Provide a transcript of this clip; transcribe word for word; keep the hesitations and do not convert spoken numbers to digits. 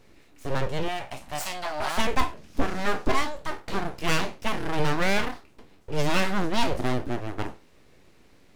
Se mantiene, está siendo alta por lo pronto porque hay que renovar y darnos bien dentro del público.